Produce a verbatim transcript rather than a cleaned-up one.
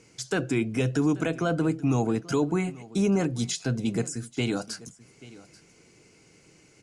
Штаты готовы прокладывать новые трубы и энергично двигаться вперед.